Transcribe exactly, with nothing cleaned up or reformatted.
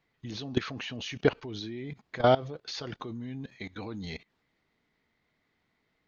Ils ont des fonctions superposées: cave, salle commune et grenier.